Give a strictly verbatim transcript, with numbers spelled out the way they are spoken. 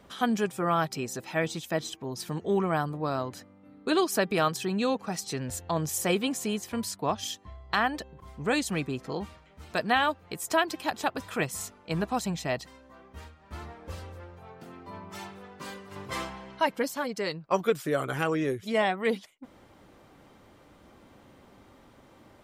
one hundred varieties of heritage vegetables from all around the world. We'll also be answering your questions on saving seeds from squash and rosemary beetle. But now it's time to catch up with Chris in the potting shed. Hi Chris, how are you doing? I'm good, Fiona. How are you? Yeah, really.